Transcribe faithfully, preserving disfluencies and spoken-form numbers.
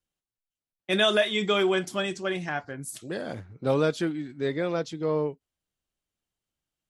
And they'll let you go when twenty twenty happens. Yeah, they'll let you. They're gonna let you go